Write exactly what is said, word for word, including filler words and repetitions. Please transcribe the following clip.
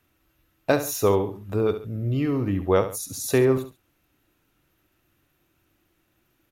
As so, the newlyweds sailed